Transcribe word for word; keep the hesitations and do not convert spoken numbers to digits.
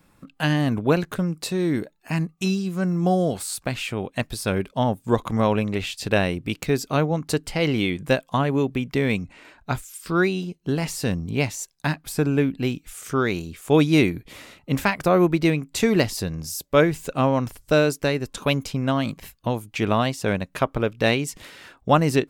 And welcome to an even more special episode of Rock and Roll English today, because I want to tell you that I will be doing a free lesson. Yes, absolutely free for you. In fact, I will be doing two lessons. Both are on Thursday the twenty-ninth of July, so in a couple of days. One is at